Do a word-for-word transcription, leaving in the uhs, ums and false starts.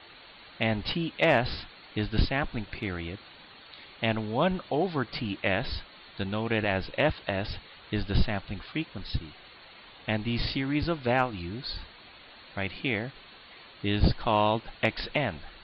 and T S is the sampling period, and one over T S, denoted as F S, is the sampling frequency. And these series of values right here is called X N.